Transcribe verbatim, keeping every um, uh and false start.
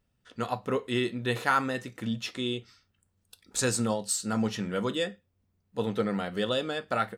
No a pro, i necháme ty klíčky přes noc namočený ve vodě, potom to normálně vylejeme, pak,